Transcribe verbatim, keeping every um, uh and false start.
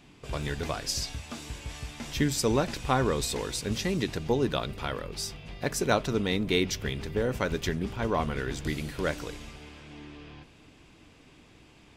on your device. Choose Select Pyro Source and change it to Bullydog Pyros. Exit out to the main gauge screen to verify that your new pyrometer is reading correctly.